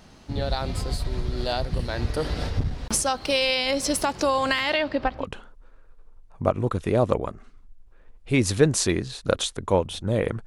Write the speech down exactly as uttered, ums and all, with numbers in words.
Ignoranza sull'argomento. So che c'è stato un aereo che partì. But look at the other one. His Vinces, that's the god's name,